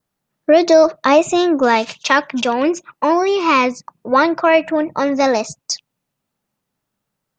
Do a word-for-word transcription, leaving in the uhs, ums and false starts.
Rudolph Ising, like Chuck Jones, only has one cartoon on the list.